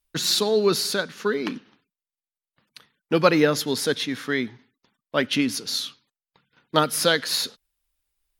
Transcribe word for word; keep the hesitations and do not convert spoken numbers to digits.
Your soul was set free. Nobody else will set you free like Jesus. Not sex,